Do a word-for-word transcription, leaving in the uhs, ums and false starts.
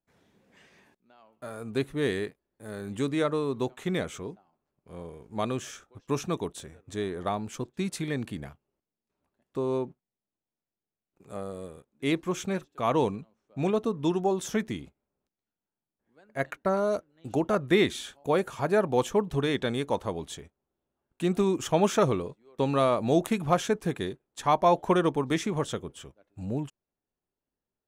দেখবে, যদি আরও দক্ষিণে আসো, মানুষ প্রশ্ন করছে যে রাম সত্যিই ছিলেন কি না। তো এই প্রশ্নের কারণ মূলত দুর্বল স্মৃতি। একটা গোটা দেশ কয়েক হাজার বছর ধরে এটা নিয়ে কথা বলছে, কিন্তু সমস্যা হলো তোমরা মৌখিক ভাষ্যের থেকে ছাপা অক্ষরের ওপর বেশি ভরসা করছো। মূল